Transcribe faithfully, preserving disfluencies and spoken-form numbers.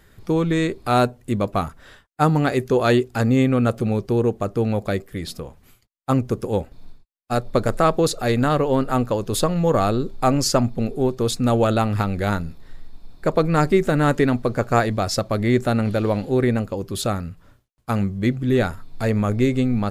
tuli at iba pa. Ang mga ito ay anino na tumuturo patungo kay Kristo, ang totoo. At pagkatapos ay naroon ang kautosang moral, ang sampung utos na walang hanggan. Kapag nakita natin ang pagkakaiba sa pagitan ng dalawang uri ng kautusan, ang Biblia ay magiging